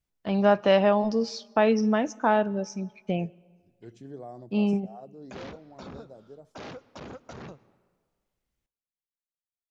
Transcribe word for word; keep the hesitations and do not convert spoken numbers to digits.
A Inglaterra é um dos países mais caros, assim, que tem. Eu tive lá ano E passado e era uma verdadeira festa.